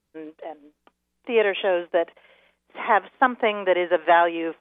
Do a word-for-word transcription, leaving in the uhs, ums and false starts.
and, and theater shows that have something that is of value